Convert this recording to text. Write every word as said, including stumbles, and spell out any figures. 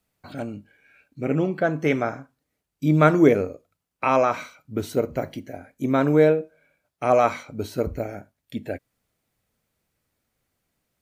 akan merenungkan tema Immanuel, Allah beserta kita. Immanuel, Allah beserta kita.